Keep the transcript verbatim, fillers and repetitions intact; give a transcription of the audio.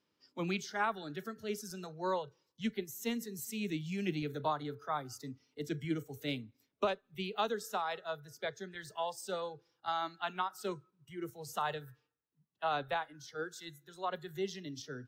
When we travel in different places in the world, you can sense and see the unity of the body of Christ, and it's a beautiful thing. But the other side of the spectrum, there's also um, a not so beautiful side of uh, that in church. It's, there's a lot of division in church.